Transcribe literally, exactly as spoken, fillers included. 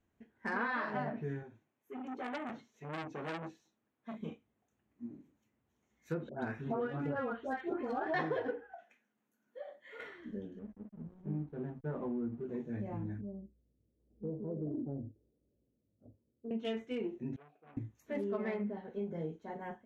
हाँ singing challenge singing challenge सब challenge over good idea interesting please comment in the channel